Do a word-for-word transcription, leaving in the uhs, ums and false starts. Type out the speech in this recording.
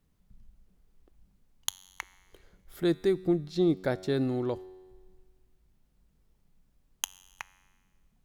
Flete kunci kace nulo.